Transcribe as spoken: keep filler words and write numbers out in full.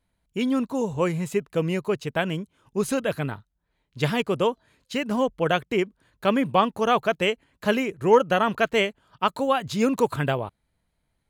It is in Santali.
ᱤᱧ ᱩᱱᱠᱩ ᱦᱚᱭᱦᱤᱸᱥᱤᱫᱽ ᱠᱟᱹᱢᱤᱭᱟᱹ ᱠᱚ ᱪᱮᱛᱟᱱᱤᱧ ᱩᱥᱟᱹᱫ ᱟᱠᱟᱱᱟ ᱡᱟᱦᱟᱸᱭ ᱠᱚᱫᱚ ᱪᱮᱫ ᱦᱚᱸ ᱯᱨᱳᱰᱟᱠᱴᱤᱵᱷ ᱠᱟᱹᱢᱤ ᱵᱟᱝ ᱠᱚᱨᱟᱣ ᱠᱟᱛᱮ ᱠᱷᱟᱹᱞᱤ ᱨᱚᱲ ᱫᱟᱨᱟᱢ ᱠᱟᱛᱮ ᱟᱠᱚᱣᱟᱜ ᱡᱤᱭᱚᱱ ᱠᱚ ᱠᱷᱟᱸᱰᱟᱣᱟ ᱾